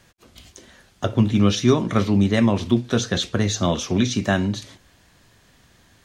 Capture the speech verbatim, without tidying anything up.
A continuació resumirem els dubtes que expressen els sol·licitants